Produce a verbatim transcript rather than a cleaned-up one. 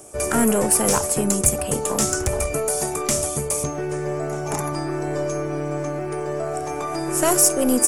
and also that two meter cable. First we need